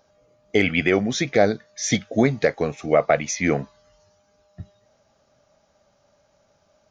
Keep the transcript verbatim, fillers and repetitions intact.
El video musical sí cuenta con su aparición.